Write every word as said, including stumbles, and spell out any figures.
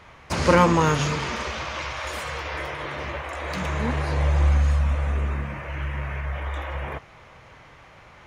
промажу.